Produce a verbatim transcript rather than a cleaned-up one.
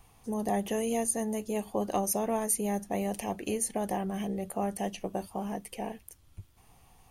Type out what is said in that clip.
ما در جایی از زندگی خود آزار و اذیت و یا تبعیض را در محل کار تجربه خواهد کرد.